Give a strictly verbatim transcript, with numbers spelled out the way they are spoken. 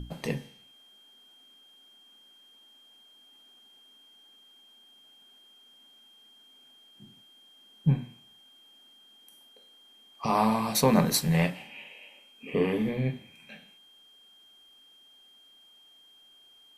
ってうん。ああ、そうなんですね。へえ。